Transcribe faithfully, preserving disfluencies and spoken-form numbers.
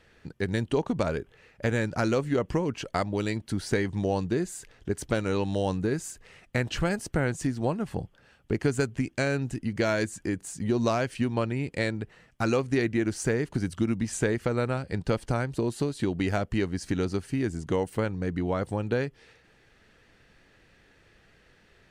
and then talk about it. And then I love your approach. I'm willing to save more on this. Let's spend a little more on this. And transparency is wonderful because at the end, you guys, it's your life, your money. And I love the idea to save because it's good to be safe, Elena, in tough times also. So you'll be happy of his philosophy as his girlfriend, maybe wife one day.